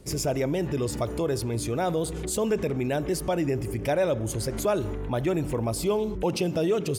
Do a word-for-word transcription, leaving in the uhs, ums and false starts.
Necesariamente los factores mencionados son determinantes para identificar el abuso sexual. Mayor información ochenta y ocho